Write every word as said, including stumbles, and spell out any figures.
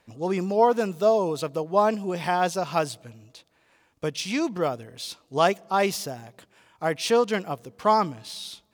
will be more than those of the one who has a husband. But you, brothers, like Isaac, are children of the promise.